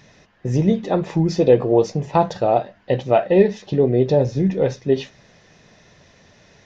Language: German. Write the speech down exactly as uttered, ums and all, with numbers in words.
Sie liegt am Fuße der Großen Fatra etwa elf Kilometer südöstlich